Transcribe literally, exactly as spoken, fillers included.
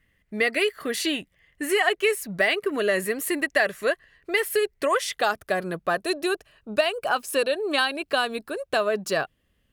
مےٚ گٔیہ خوشی ز أکس بنٛک ملٲزم سٕنٛد طرفہٕ مےٚ سۭتۍ تروٚش کتھ کرنہٕ پتہٕ دیُت بنٛک افسرن میانہ کامہ کُن توجہ۔